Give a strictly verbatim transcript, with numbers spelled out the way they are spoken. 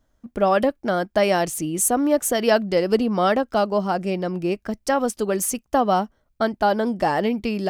ಪ್ರಾಡಕ್ಟ್‌ನ ತಯಾರ್ಸಿ ಸಮ್ಯಕ್ ಸರ್ಯಾಗ್ ಡೆಲಿವರಿ ಮಾಡಕ್ಕಾಗೋ ಹಾಗೆ ನಮ್ಗೆ ಕಚ್ಚಾ ವಸ್ತುಗಳ್ ಸಿಗ್ತಾವ ಅಂತ ನಂಗ್ ಗ್ಯಾರಂಟಿ ಇಲ್ಲ.